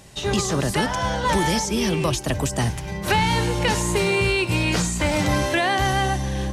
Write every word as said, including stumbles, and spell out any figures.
I, sobretot, poder ser al vostre costat. Fem que sigui sempre